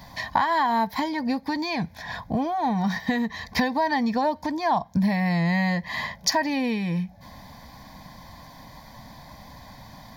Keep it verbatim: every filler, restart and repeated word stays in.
아, 팔육육구 님, 오, 결과는 이거였군요. 네, 철이